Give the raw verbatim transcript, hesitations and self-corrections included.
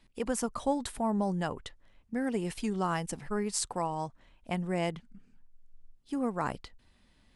It was a cold formal note, merely a few lines of hurried scrawl, and read, "You are right.